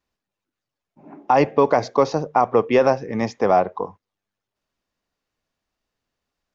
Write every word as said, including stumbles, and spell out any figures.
Hay pocas cosas apropiadas en este barco.